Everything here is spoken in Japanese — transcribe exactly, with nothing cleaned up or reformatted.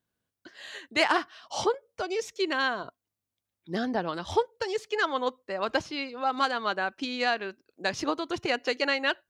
で、あ、ほんとに好きな、なんだろうな、ほんとに好きなものって、私はまだまだ ピーアール、だ仕事としてやっちゃいけないなっ